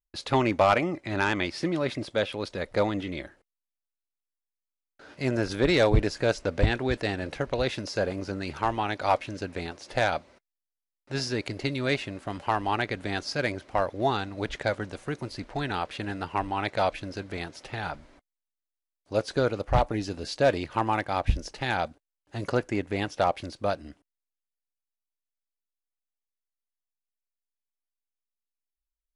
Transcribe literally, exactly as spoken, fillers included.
It's Tony Botting, and I'm a simulation specialist at GoEngineer. In this video, we discuss the bandwidth and interpolation settings in the Harmonic Options Advanced tab. This is a continuation from Harmonic Advanced Settings Part one, which covered the frequency point option in the Harmonic Options Advanced tab. Let's go to the Properties of the Study Harmonic Options tab and click the Advanced Options button.